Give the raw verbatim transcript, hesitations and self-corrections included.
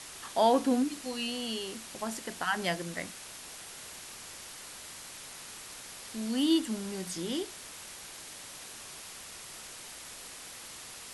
어, 도미구이. 어, 맛있겠다. 아니야, 근데. 구이 종류지?